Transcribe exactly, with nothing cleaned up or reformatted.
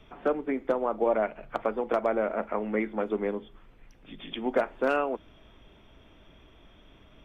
Passamos então agora a fazer um trabalho há um mês mais ou menos de, de divulgação.